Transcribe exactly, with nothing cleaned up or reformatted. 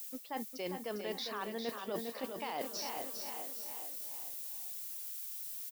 plentyn yn gymryd rhan yn y clwb criced.